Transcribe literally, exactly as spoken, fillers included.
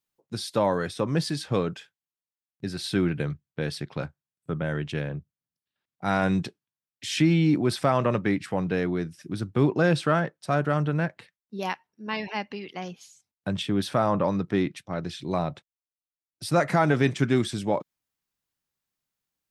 the story. So Missus Hood is a pseudonym, basically, for Mary Jane. And she was found on a beach one day with, it was a bootlace, right? Tied around her neck? Yeah, mohair bootlace. And she was found on the beach by this lad. So that kind of introduces what